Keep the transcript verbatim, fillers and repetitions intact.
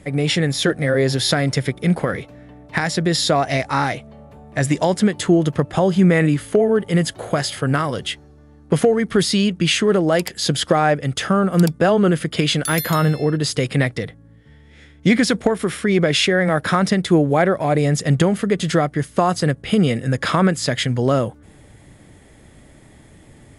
stagnation in certain areas of scientific inquiry. Hassabis saw A I as the ultimate tool to propel humanity forward in its quest for knowledge. Before we proceed, be sure to like, subscribe, and turn on the bell notification icon in order to stay connected. You can support for free by sharing our content to a wider audience, and don't forget to drop your thoughts and opinion in the comments section below.